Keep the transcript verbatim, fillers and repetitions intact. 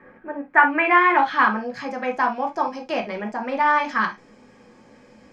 มันจำไม่ได้หรอกค่ะมันใครจะไปจำว่าจองแพ็กเกจไหนมันจำไม่ได้ค่ะ